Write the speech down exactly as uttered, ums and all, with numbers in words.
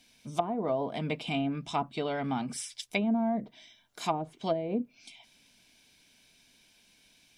viral and became popular amongst fan art, cosplay,